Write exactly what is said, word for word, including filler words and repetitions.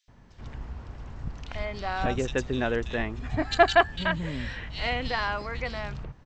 And uh, I guess that's another thing. And uh, we're gonna